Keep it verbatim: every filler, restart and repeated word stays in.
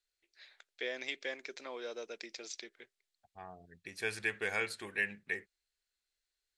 Pen ही pen कितना हो जाता था टीचर्स डे पे। हाँ, टीचर्स डे पे हर स्टूडेंट एक